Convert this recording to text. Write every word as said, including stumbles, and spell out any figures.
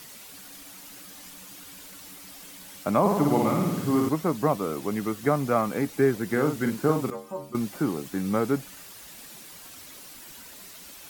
An older woman who was with her brother when he was gunned down eight days ago has been told that her husband too has been murdered.